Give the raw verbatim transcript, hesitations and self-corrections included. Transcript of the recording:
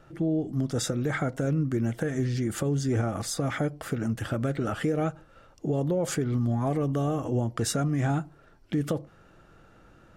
متسلحة بنتائج فوزها الساحق في الانتخابات الأخيرة وضعف المعارضة وانقسامها لتطبيق